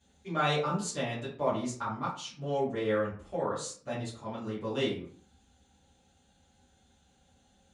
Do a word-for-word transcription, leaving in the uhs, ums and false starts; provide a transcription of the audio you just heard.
We may understand that bodies are much more rare and porous than is commonly believed.